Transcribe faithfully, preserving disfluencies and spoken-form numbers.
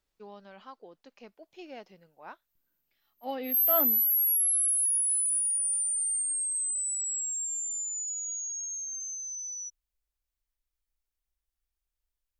지원을 하고 어떻게 뽑히게 되는 거야? 어, 일단,